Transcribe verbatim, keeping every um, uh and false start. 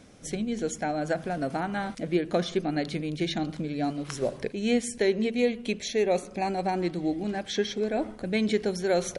Została zaplanowana w wielkości ponad dziewięćdziesiąt milionów złotych. Jest niewielki przyrost planowany długu na przyszły rok. Będzie to wzrost